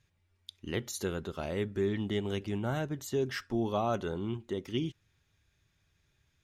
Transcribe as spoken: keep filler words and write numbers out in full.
Letztere drei bilden den Regionalbezirk Sporaden der griechischen